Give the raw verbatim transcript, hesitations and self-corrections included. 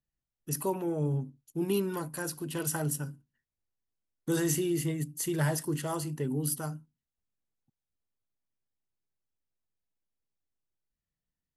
Es como un himno acá escuchar salsa. No sé si, si, si la has escuchado, si te gusta.